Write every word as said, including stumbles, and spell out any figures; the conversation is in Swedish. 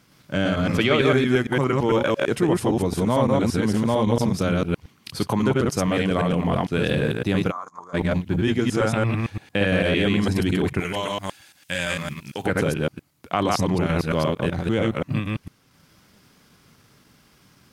Mm. För jag, jag, jag, jag kollade på, jag, jag tror det var fotbollsfinalen eller semifinalen, något som så här, så kom det upp ett meddelande om att det är en vägen bebyggelse. Jag minns inte vilka orter det var. Och att alla som bor här ska evakuera.